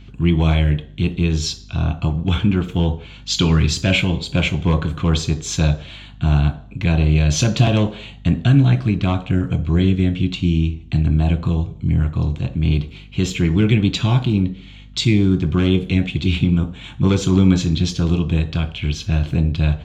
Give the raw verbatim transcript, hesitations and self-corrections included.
Rewired. It is uh, a wonderful story, special, special book. Of course, it's uh, uh, got a uh, subtitle, An Unlikely Doctor, a Brave Amputee, and the Medical Miracle That Made History. We're going to be talking to the brave amputee, Melissa Loomis, in just a little bit, Doctor Seth, and uh,